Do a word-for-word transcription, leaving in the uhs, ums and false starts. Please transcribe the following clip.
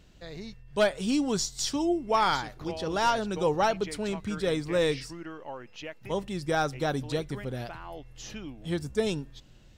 Yeah, he, but he was too wide, which allowed him to go right between P J's legs. Both these guys got ejected for that. Here's the thing.